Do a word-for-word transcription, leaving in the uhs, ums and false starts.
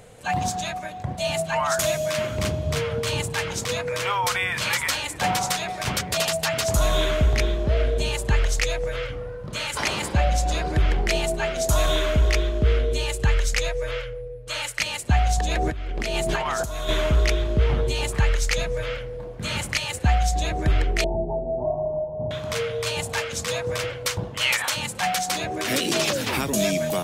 Like a stripper, dance like a stripper, dance like a stripper, know it is, nigga. Dance like a stripper, dance like a stripper, dance like a stripper, dance, dance like a stripper, dance like a stripper, dance like a stripper, dance, dance like a stripper, dance like a stripper, dance like a stripper, dance, dance like a stripper, dance like a stripper, dance, dance like a stripper. Hey, I don't need